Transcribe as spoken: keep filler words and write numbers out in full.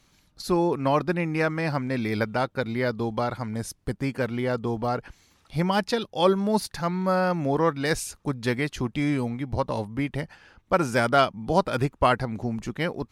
सो northern India में हमने लेह लद्दाख कर लिया दो बार, हमने स्पीति कर लिया दो बार, हिमाचल ऑलमोस्ट हम मोर और लेस कुछ जगह छूटी हुई होंगी, बहुत ऑफ बीट है पर ज़्यादा बहुत अधिक पार्ट हम घूम चुके हैं।